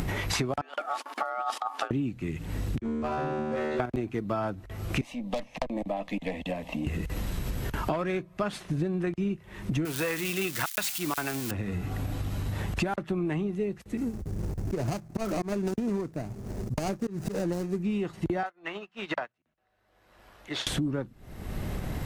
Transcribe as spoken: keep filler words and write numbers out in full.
सिवाय के जाने के बाद किसी बर्तन में बाकी रह जाती है, और एक पस्त जिंदगी जो जहरीली घास की मानंद है। क्या तुम नहीं देखते कि हक पर अमल नहीं होता, बातिल से अलहदगी इख्तियार नहीं की जाती। इस सूरत